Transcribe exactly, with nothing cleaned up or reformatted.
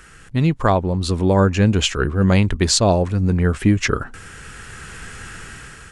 Many problems of large industry remain to be solved in the near future.